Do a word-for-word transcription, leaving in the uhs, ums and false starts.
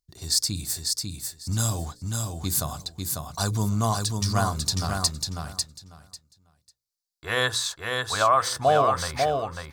His teeth, his teeth. No, no, he thought, he thought. I will not I will drown not tonight. Drown tonight. Yes, yes, we are a small, we are a small nation. nation.